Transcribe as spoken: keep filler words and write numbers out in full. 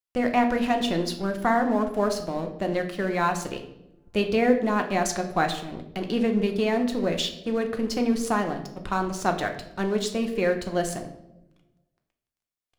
Their apprehensions were far more forcible than their curiosity. They dared not ask a question, and even began to wish he would continue silent upon the subject on which they feared to listen.